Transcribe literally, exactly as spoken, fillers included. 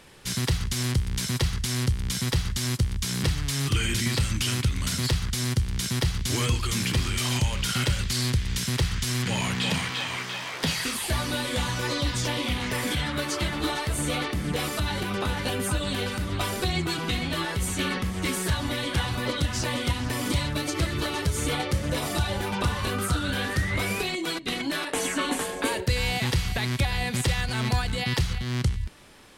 Ladies and gentlemen, welcome to the Hot Hats Party. Ты самая лучшая девочка в классе, давай потанцуем под Бенни Бенасси. Ты самая лучшая девочка в классе, давай потанцуем под Бенни Бенасси. А ты такая вся на моде,